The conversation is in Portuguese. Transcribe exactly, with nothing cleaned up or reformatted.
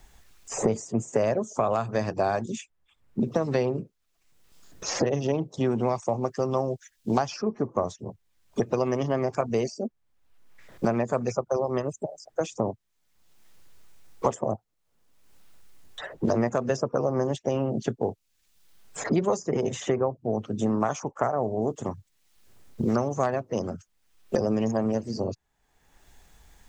ser sincero, falar verdades e também ser gentil de uma forma que eu não machuque o próximo. Porque pelo menos na minha cabeça, na minha cabeça pelo menos tem essa questão. Pode falar. Na minha cabeça pelo menos tem, tipo, se você chega ao ponto de machucar o outro, não vale a pena. Pelo menos na minha visão.